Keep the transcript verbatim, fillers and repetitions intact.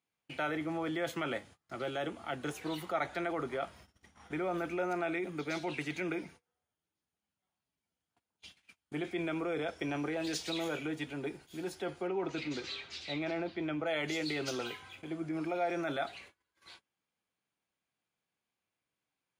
കിട്ടാതിരിക്കുമ്പോൾ വലിയ വിഷമല്ലേ. അപ്പോൾ എല്ലാവരും അഡ്രസ് പ്രൂഫ് കറക്റ്റ് തന്നെ കൊടുക്കുക. ഇതിൽ വന്നിട്ടുള്ളതെന്ന് പറഞ്ഞാൽ ഇതിപ്പോൾ ഞാൻ പൊട്ടിച്ചിട്ടുണ്ട്. ഇതിൽ പിൻ നമ്പർ വരിക. പിൻ നമ്പർ ഞാൻ ജസ്റ്റ് ഒന്ന് വിരൽ വെച്ചിട്ടുണ്ട്. ഇതിൽ സ്റ്റെപ്പുകൾ കൊടുത്തിട്ടുണ്ട് എങ്ങനെയാണ് പിൻ നമ്പർ ആഡ് ചെയ്യേണ്ടത് എന്നുള്ളത്. വലിയ ബുദ്ധിമുട്ടുള്ള കാര്യമൊന്നുമല്ല.